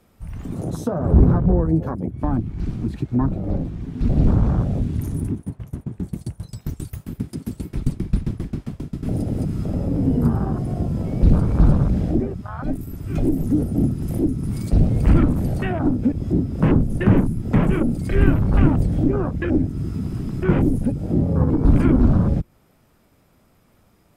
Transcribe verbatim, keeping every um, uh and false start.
So, we'll have more incoming. Fine. Let's keep marking it.